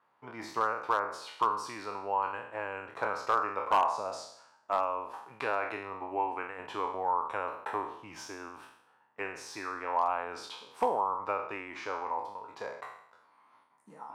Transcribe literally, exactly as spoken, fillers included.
these threads from season one and kind of starting the process of uh, getting them woven into a more kind of cohesive and serialized form that the show would ultimately take. Yeah.